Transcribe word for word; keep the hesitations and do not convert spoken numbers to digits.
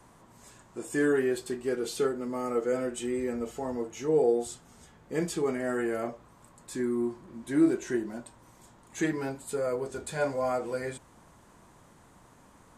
The theory is to get a certain amount of energy in the form of joules into an area to do the treatment. Treatment uh, with a ten watt laser